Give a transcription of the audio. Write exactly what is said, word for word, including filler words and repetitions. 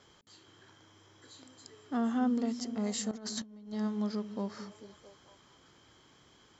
ага блядь а еще раз у меня мужиков